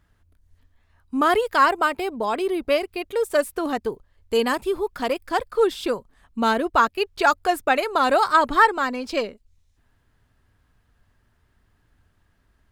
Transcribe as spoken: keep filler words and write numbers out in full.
મારી કાર માટે body repair કેટલું સસ્તું હતું તેનાથી હું ખરેખર ખુશ છું. મારું પાકીટ ચોક્કસપણે મારો આભાર માને છે!